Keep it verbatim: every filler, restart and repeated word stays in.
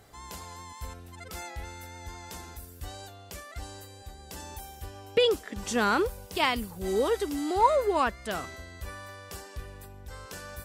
Pink drum can hold more water.